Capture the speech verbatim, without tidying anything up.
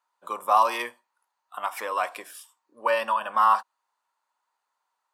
good value. And I feel like if we're not in a market